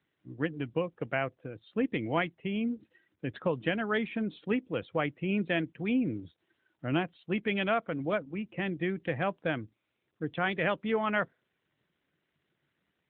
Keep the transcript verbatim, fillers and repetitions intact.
written a book about uh, sleeping white teens. It's called Generation Sleepless, Why Teens and Tweens Are Not Sleeping Enough and What We Can Do to Help Them. We're trying to help you on our